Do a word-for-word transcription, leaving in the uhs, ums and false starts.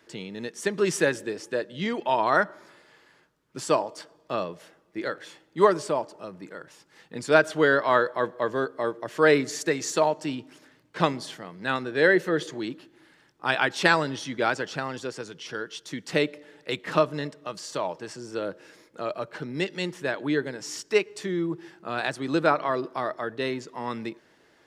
and it simply says this, that you are the salt of the earth. You are the salt of the earth. And so that's where our, our, our, our, our phrase, stay salty, comes from. Now, in the very first week, I, I challenged you guys, I challenged us as a church to take a covenant of salt. This is a, a, a commitment that we are going to stick to uh, as we live out our, our, our days on the